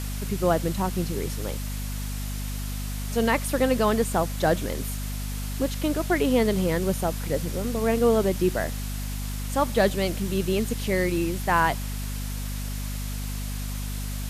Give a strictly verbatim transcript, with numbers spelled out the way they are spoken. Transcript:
for people I've been talking to recently. So next, we're going to go into self-judgments, which can go pretty hand in hand with self-criticism, but we're going to go a little bit deeper. Self-judgment can be the insecurities that